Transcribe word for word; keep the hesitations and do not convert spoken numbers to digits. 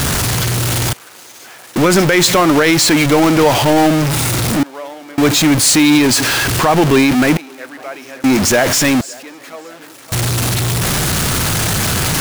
It wasn't based on race, so you go into a home in Rome, and what you would see is probably, maybe everybody had the exact same skin color.